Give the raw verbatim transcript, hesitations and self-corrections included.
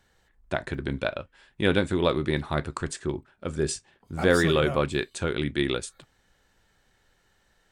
that could have been better. You know, I don't feel like we're being hypercritical of this very Absolutely low not. budget, totally B-list.